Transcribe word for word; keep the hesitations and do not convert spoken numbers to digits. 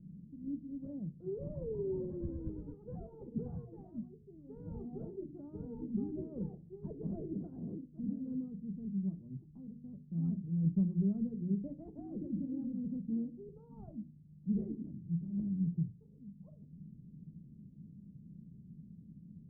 Everywhere. Ooh! I tell you, you didn't know Marks and Spencer's white one? I would have thought so. Alright, you know, probably, I don't you? Okay, so we have another question here. You don't, you don't wear anything.